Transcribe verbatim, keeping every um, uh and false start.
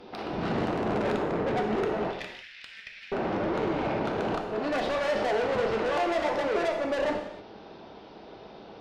Termina sola esa, boludo, se te va a la